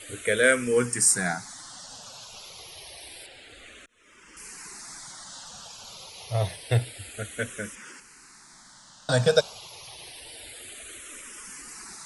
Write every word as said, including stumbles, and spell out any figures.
الكلام وقلت الساعة. اه انا كده